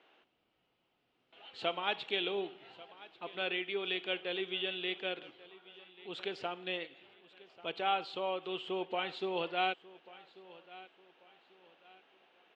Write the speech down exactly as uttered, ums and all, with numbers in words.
समाज के लोग अपना रेडियो लेकर, टेलीविजन लेकर उसके सामने पचास, सौ, दो सौ, पाँच सौ, हजार